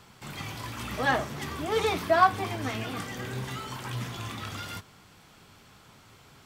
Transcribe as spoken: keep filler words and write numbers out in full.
Whoa, you just dropped it in my hand.